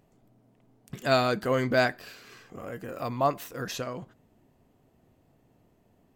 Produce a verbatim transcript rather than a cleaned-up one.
uh, going back like a month or so.